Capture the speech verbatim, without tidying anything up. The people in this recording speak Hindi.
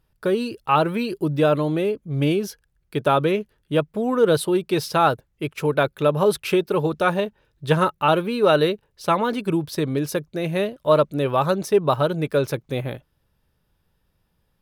कई आरवी उद्यानों में मेज़, किताबें या पूर्ण रसोई के साथ एक छोटा क्लबहाउस क्षेत्र होता है जहाँ आरवी वाले सामाजिक रूप से मिल सकते हैं और अपने वाहन से बाहर निकल सकते हैं।